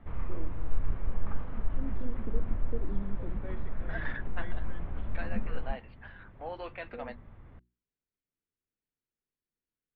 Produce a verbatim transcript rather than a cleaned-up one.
一回だけじゃないです。盲導犬とかめ